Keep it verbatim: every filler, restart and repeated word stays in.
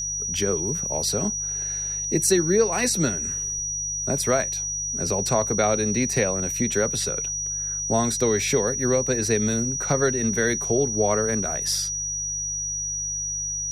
Jove also. It's a real ice moon. That's right, as I'll talk about in detail in a future episode. Long story short, Europa is a moon covered in very cold water and ice.